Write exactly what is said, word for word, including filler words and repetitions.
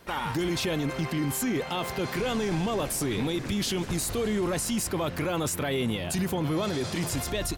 Галичанин и Клинцы, автокраны молодцы. Мы пишем историю российского краностроения. Телефон в Иванове тридцать пять